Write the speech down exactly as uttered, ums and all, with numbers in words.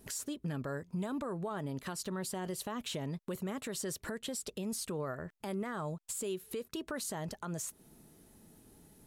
Sleep Number, number one in customer satisfaction with mattresses purchased in-store. And now, save fifty percent on the